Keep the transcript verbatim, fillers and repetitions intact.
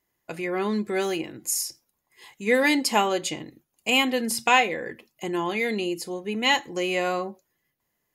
of your own brilliance. You're intelligent and inspired, and all your needs will be met, Leo.